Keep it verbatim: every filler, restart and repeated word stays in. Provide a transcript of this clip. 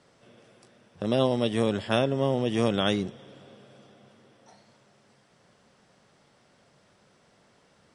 فما هو مجهول الحال وما هو مجهول العين؟